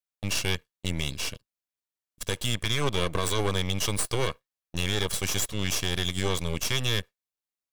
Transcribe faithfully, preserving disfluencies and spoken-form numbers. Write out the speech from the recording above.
меньше и меньше. В такие периоды образованное меньшинство, не веря в существующее религиозное учение,